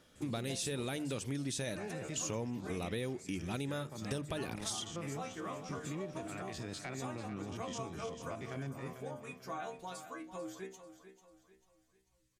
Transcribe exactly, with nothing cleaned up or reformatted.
Va néixer l'any dos mil disset. Som la veu i l'ànima del Pallars. Suscribirte para que se descarguen los nuevos episodios. Prácticamente.